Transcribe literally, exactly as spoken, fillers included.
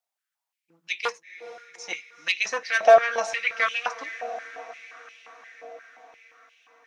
¿De qué, sí, ¿de qué se trataba la serie que hablabas tú?